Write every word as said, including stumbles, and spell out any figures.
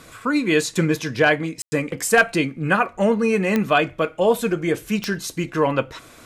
previous to Mister Jagmeet Singh accepting not only an invite, but also to be a featured speaker on the